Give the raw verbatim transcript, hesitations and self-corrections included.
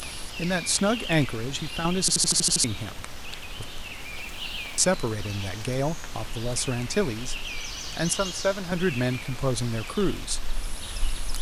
In that snug anchorage, he found his sister him. Separated in that gale off the Lesser Antilles, and some seven hundred men composing their crews.